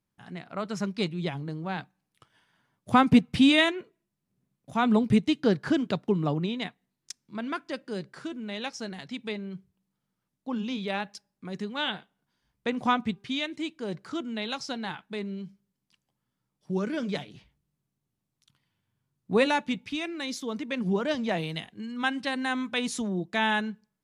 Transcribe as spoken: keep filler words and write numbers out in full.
เนี่ยเราจะสังเกตอยู่อย่างหนึ่งว่าความผิดเพี้ยนความหลงผิดที่เกิดขึ้นกับกลุ่มเหล่านี้เนี่ยมันมักจะเกิดขึ้นในลักษณะที่เป็นกุลลียัตหมายถึงว่าเป็นความผิดเพี้ยนที่เกิดขึ้นในลักษณะเป็นหัวเรื่องใหญ่เวลาผิดเพี้ยนในส่วนที่เป็นหัวเรื่องใหญ่เนี่ยมันจะนำไปสู่การ